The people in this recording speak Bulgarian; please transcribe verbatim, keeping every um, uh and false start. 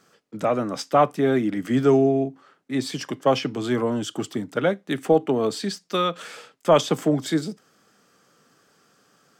дадена статия или видео и всичко това ще базира на изкуствен интелект и Photo Assist, това ще са функции за